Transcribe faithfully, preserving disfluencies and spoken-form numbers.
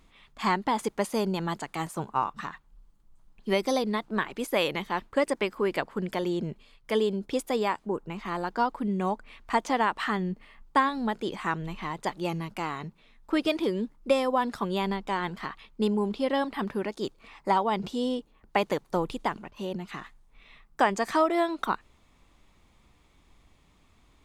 แถม แปดสิบเปอร์เซ็นต์ เนี่ยมาจากการส่งออกค่ะย้อยก็เลยนัดหมายพิเศษนะคะเพื่อจะไปคุยกับคุณกลินกลินพิษยบุตรนะคะแล้วก็คุณนกพัชรพันธ์ตั้งมติธรรมนะคะจากยานาการคุยกันถึง Day วันของยานาการค่ะในมุมที่เริ่มทำธุรกิจแล้ววันที่ไปเติบโตที่ต่างประเทศนะคะก่อนจะเข้าเรื่องค่ะ